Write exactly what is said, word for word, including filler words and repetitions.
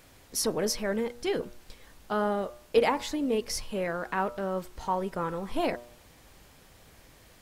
So what does hairnet do? Uh, it actually makes hair out of polygonal hair.